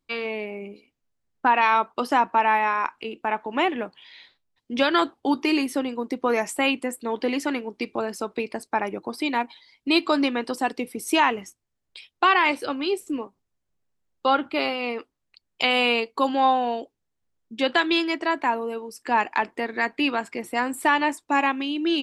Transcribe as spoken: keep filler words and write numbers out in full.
eh, para, o sea, para, y para comerlo. Yo no utilizo ningún tipo de aceites, no utilizo ningún tipo de sopitas para yo cocinar, ni condimentos artificiales. Para eso mismo, porque eh, como yo también he tratado de buscar alternativas que sean sanas para mí